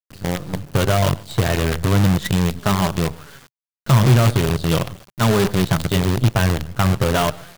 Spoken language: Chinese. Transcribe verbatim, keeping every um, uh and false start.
呃得到起来的人都会那么幸运，刚好有刚好遇到血流之友。那我也可以想见，就是一般人刚得到